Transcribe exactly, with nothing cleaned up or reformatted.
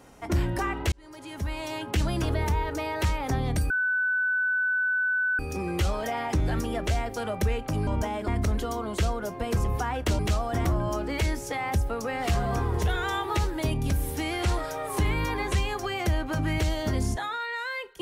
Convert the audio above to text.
with your friend, you ain't even have me lying on you. You know that, got me a bag for the brick, you know bag, that control, don't slow the pace and fight, don't know that all this ass for real. Drama make you feel